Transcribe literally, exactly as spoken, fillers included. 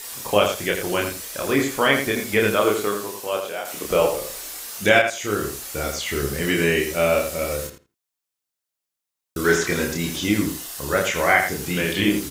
clutch to get the win. At least Frank didn't get another circle clutch after the bell. That's true. That's true. Maybe they uh, uh, risking a D Q, a retroactive D Q. Maybe.